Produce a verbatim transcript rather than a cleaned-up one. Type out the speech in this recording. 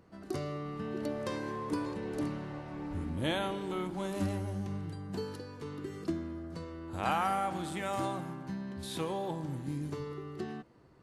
Remember when I was young, so were you.